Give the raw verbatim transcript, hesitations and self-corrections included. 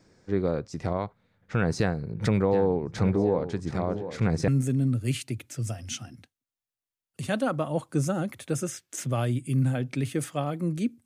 这个几条生产线，郑州、成都这几条生产线 Sinnen richtig zu sein scheint. Ich hatte aber auch gesagt, dass es zwei inhaltliche Fragen gibt